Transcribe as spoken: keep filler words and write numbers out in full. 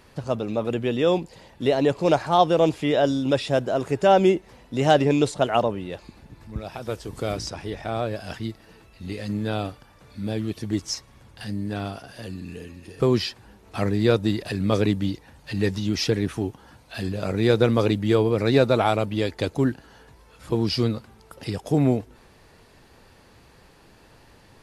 المنتخب المغربي اليوم لأن يكون حاضرا في المشهد الختامي لهذه النسخة العربية. ملاحظتك صحيحة يا أخي، لأن ما يثبت أن الفوج الرياضي المغربي الذي يشرف الرياضة المغربية والرياضة العربية ككل فوج يقوم